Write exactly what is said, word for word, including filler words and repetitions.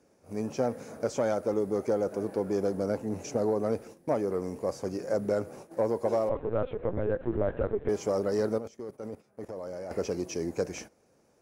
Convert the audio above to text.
Nincsen, ezt saját előből kellett az utóbbi években nekünk is megoldani. Nagy örömünk az, hogy ebben azok a vállalkozások, amelyek úgy látják, hogy Pécsvárra érdemes költeni, hogy felajánlják a segítségüket is.